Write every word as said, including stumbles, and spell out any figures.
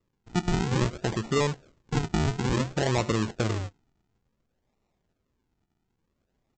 Exposición en la prehistoria.